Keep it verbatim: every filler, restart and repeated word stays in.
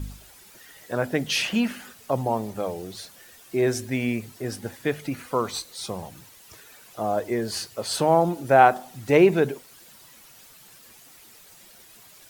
And I think chief among those is the is the fifty-first Psalm. Uh, is a psalm that David